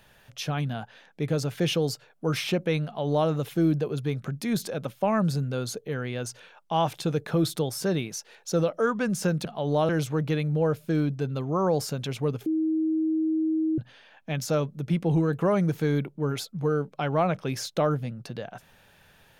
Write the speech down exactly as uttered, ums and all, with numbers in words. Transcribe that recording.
China, because officials were shipping a lot of the food that was being produced at the farms in those areas off to the coastal cities. So the urban center, a lot of were getting more food than the rural centers where the f- and so the people who were growing the food were were ironically starving to death.